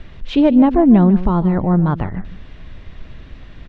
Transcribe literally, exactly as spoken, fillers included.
She had never known father or mother.